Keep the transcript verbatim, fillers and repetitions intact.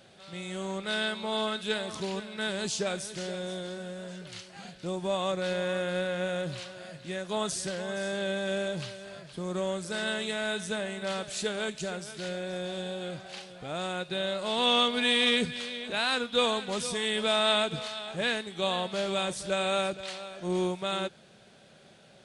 میونه موج خون نشسته دوباره یه قصه تو روزه زینب شکسته بعد عمری درد و مصیبت هنگام وصلت اومد